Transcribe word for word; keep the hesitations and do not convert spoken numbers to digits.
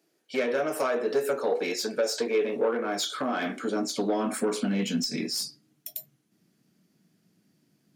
He identified the difficulties investigating organized crime presents to law enforcement agencies.